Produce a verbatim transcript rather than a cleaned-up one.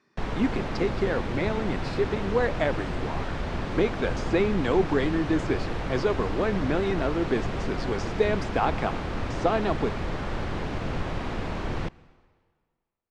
You can take care of mailing and shipping wherever you are. Make the same no-brainer decision as over one million other businesses with Stamps dot com. Sign up with